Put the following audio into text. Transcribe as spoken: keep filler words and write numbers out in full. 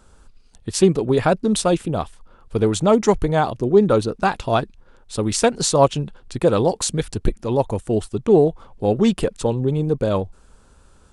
It seemed that we had them safe enough, for there was no dropping out of the windows at that height, so we sent the sergeant to get a locksmith to pick the lock or force the door, while we kept on ringing the bell.